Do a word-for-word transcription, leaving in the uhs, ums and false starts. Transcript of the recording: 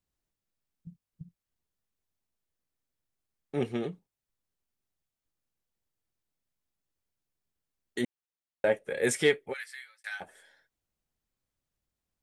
Ujú. Exacto. Es que por eso digo, o sea,